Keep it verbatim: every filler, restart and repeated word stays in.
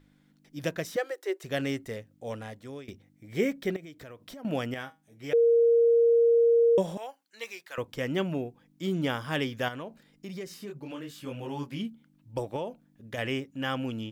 Ithaka cia mĩtĩ ĩtiganĩte ona njũĩ, gĩkĩ nĩ gĩikaro kĩa mwanya gĩa oho nĩ gĩikaro kĩa nyamũ inya harĩ ithano iria ciĩ ngumo nĩcio mũrũthi, mbogo, ngarĩ na munyi.